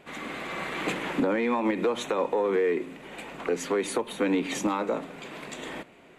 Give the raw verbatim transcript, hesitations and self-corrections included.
da mi imamo i dosta ove svojih sopstvenih snaga